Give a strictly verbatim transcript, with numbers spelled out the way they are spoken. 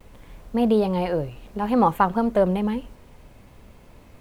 ไม่ดียังไงเอ่ยเล่าให้หมอฟังเพิ่มเติมได้ไหม